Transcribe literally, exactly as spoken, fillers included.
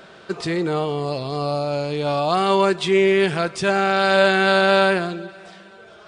يا وجيهتان